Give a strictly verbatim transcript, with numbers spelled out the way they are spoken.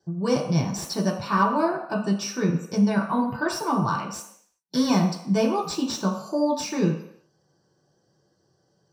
witness to the power of the truth in their own personal lives, and they will teach the whole truth